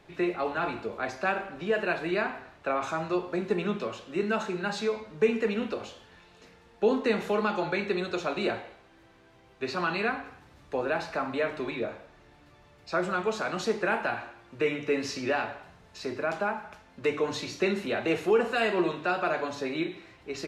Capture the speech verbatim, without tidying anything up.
a un hábito, a estar día tras día trabajando veinte minutos, yendo al gimnasio veinte minutos. Ponte en forma con veinte minutos al día. De esa manera podrás cambiar tu vida. ¿Sabes una cosa? No se trata de intensidad, se trata de consistencia, de fuerza de voluntad para conseguir ese